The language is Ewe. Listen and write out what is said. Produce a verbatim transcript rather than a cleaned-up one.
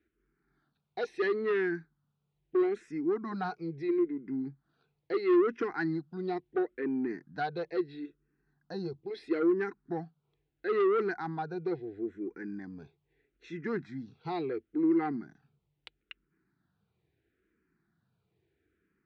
Esia nye kplɔ si woɖona ŋdi nuɖuɖu eye wotsɔ anyikplu nyakpɔ ene da ɖe edzi eye kplu siawo nyakpɔ eye wole amadede vovovo ene me. Tsidzodzoe hã le kplu la me.